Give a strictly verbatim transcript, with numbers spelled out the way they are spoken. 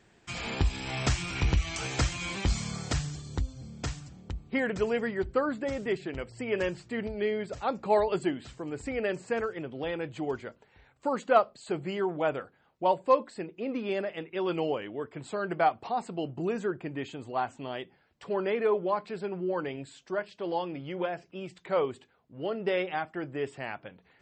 Here to deliver your Thursday edition of C N N Student News, I'm Carl Azuz from the C N N Center in Atlanta, Georgia. First up, severe weather. While folks in Indiana and Illinois were concerned about possible blizzard conditions last night, tornado watches and warnings stretched along the U S East Coast one day after this happened.